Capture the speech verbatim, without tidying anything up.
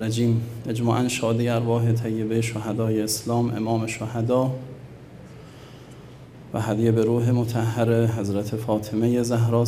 رجیم. اجماعاً شادی ارواح طیبه شهدای اسلام، امام شهدا و هدیه به روح مطهر حضرت فاطمه زهرا